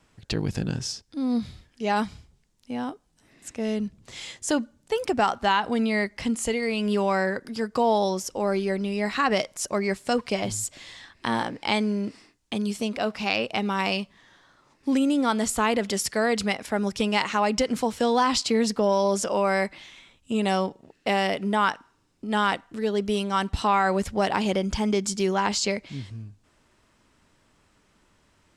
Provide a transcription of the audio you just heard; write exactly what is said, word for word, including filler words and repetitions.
character within us. Mm, yeah. Yeah. That's good. So think about that when you're considering your, your goals or your New Year habits or your focus. Um, and, and you think, okay, am I leaning on the side of discouragement from looking at how I didn't fulfill last year's goals, or, you know, uh, not, not really being on par with what I had intended to do last year? Mm-hmm.